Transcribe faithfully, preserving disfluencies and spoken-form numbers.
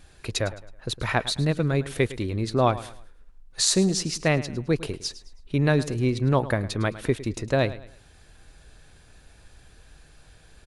cricketer has perhaps never made fifty in his life. As soon as he stands at the wickets, he knows that he is not going to make fifty today.